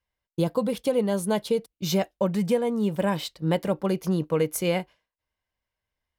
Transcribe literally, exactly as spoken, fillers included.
Jako by chtěli naznačit, že oddělení vražd metropolitní policie